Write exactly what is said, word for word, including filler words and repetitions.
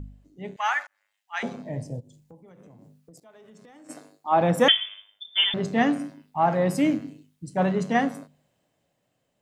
एक part I S H. Okay बच्चों, इसका resistance R S H, resistance R S C, इसका resistance